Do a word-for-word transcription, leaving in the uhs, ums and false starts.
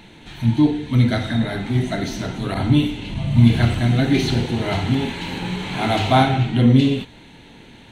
untuk meningkatkan lagi tali silaturahmi, meningkatkan lagi silaturahmi, harapan demi